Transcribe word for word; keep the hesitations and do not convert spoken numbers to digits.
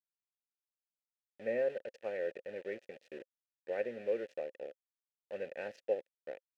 A man attired in a racing suit riding a motorcycle on an asphalt track.